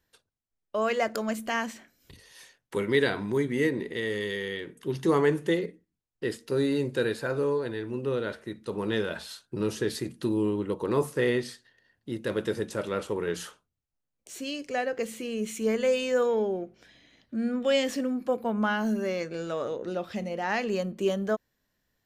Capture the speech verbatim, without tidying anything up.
Hola, ¿cómo estás? Pues mira, muy bien. Eh, últimamente estoy interesado en el mundo de las criptomonedas. No sé si tú lo conoces y te apetece charlar sobre eso. Sí, claro que sí. Sí, he leído, mm, voy a decir un poco más de lo, lo general y entiendo.